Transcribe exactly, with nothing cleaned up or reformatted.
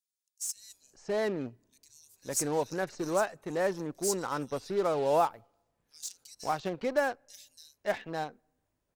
سامي، لكن هو في نفس الوقت لازم يكون عن بصيرة ووعي. وعشان كده احنا